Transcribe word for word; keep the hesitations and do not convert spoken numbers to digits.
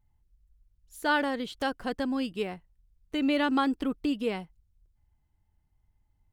साढ़ा रिश्ता खतम होई गेआ ऐ ते मेरा मन त्रुट्टी गेआ ऐ।